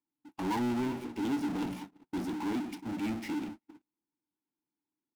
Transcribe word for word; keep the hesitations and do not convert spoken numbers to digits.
along with Elizabeth was a great beauty.